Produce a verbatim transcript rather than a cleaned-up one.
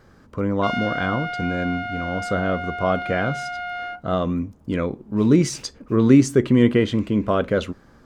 putting a lot more out, and then, you know, also have the podcast. Um, you know, released released the Communication King podcast